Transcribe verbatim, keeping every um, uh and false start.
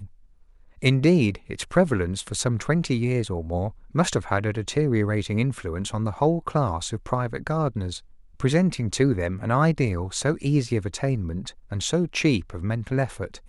Indeed, its prevalence for some twenty years or more must have had a deteriorating influence on the whole class of private gardeners, presenting to them an ideal so easy of attainment and so cheap of mental effort